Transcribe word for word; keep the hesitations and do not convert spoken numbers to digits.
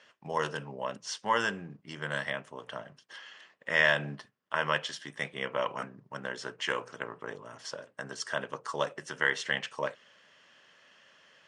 more than once, more than even a handful of times. And I might just be thinking about when, when there's a joke that everybody laughs at, and there's kind of a collect, it's a very strange collect.